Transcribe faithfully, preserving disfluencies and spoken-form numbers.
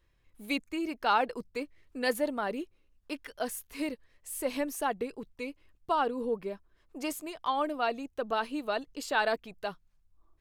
ਵਿੱਤੀ ਰਿਕਾਰਡ ਉੱਤੇ ਨਜ਼ਰ ਮਾਰੀ ਇੱਕ ਅਸਥਿਰ ਸਹਿਮ ਸਾਡੇ ਉੱਤੇ ਭਾਰੂ ਹੋ ਗਿਆ, ਜਿਸ ਨੇ ਆਉਣ ਵਾਲੀ ਤਬਾਹੀ ਵੱਲ ਇਸ਼ਾਰਾ ਕੀਤਾ।